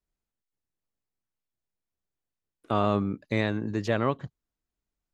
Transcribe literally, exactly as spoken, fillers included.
Um, and the general